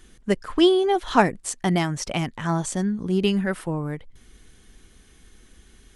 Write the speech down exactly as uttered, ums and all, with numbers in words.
"The Queen of Hearts," announced Aunt Allison, leading her forward.